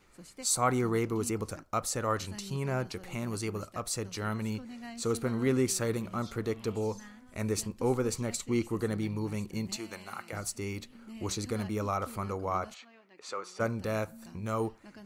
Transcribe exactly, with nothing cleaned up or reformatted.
Saudi Arabia was able to upset Argentina, Japan was able to upset Germany. So it's been really exciting, unpredictable. And this over this next week, we're going to be moving into the knockout stage, which is going to be a lot of fun to watch. So it's sudden death, no